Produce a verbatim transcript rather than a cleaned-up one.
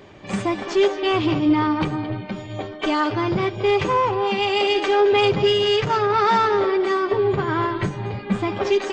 सच कहना क्या गलत है जो मैं दीवाना हुआ, सच